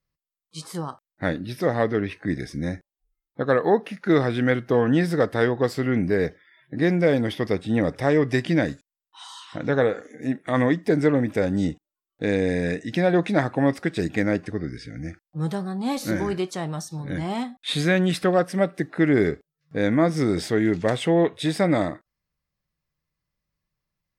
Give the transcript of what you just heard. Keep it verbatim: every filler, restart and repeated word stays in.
実は。はい。実はハードル低いですね。だから大きく始めるとニーズが多様化するんで、現代の人たちには対応できない。だから、あの いってんゼロ みたいに、えー、いきなり大きな箱物を作っちゃいけないってことですよね。無駄がね、すごい出ちゃいますもんね。えー、自然に人が集まってくる、えー、まずそういう場所、小さな